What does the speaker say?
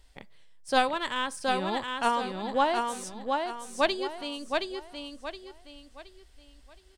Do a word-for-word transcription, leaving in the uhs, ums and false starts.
So I want to ask. So you, I want to ask. Um, you, what? Um, what? Um, what do you think? What do you think? What do you think? What do you think? What do you?